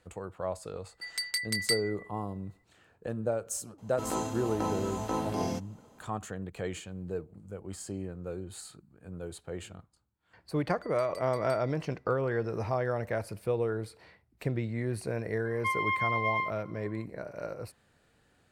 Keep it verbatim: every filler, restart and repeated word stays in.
process. And so, um, and that's that's really the um, contraindication that that we see in those in those patients. So we talk about, um, I mentioned earlier that the hyaluronic acid fillers can be used in areas that we kind of want uh, maybe uh,